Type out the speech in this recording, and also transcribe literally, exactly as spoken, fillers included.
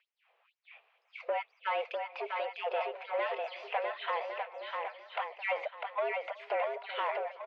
From